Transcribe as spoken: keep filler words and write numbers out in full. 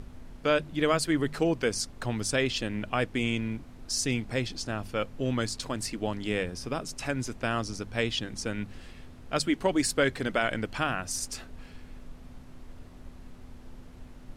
But, you know, as we record this conversation, I've been seeing patients now for almost twenty-one years. So that's tens of thousands of patients. And as we've probably spoken about in the past,